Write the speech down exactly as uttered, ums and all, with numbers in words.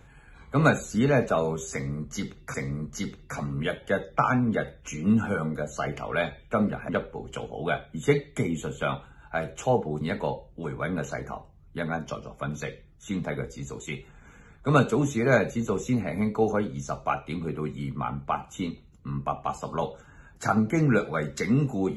咁啊市咧就承接承接琴日嘅單日轉向嘅勢頭咧，今日係一步做好嘅，而且技術上係初步一個回穩嘅勢頭，一陣間再作分析。先睇個指數先。咁啊早市咧指數先輕輕高開二十八點，去到二萬八千五百八十六，曾經略為整固。